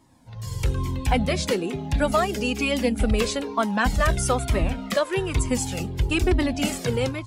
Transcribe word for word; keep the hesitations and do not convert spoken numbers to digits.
Additionally, provide detailed information on MATLAB software covering its history, capabilities in image